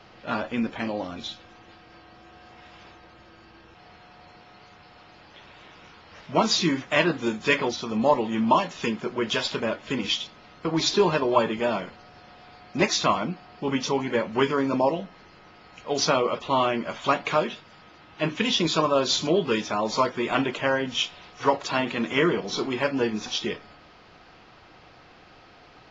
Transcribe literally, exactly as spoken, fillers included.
uh, in the panel lines. Once you've added the decals to the model, you might think that we're just about finished, but we still have a way to go. Next time, we'll be talking about weathering the model, also applying a flat coat, and finishing some of those small details like the undercarriage, drop tank and aerials that we haven't even touched yet.